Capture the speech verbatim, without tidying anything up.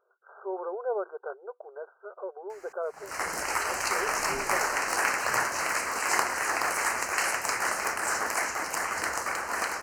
sobre una varietat no connexa al volum de cada component.